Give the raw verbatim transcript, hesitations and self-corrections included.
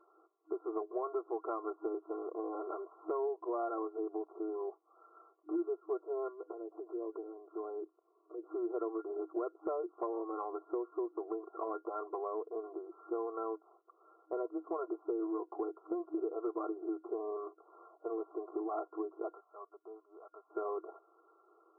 This was a wonderful conversation, and I'm so glad I was able to do this with him, and I think you're all going to enjoy it. Make sure you head over to his website, follow him on all the socials. The links are down below in the show notes. And I just wanted to say real quick, thank you to everybody who came and listened to last week's episode, the debut episode.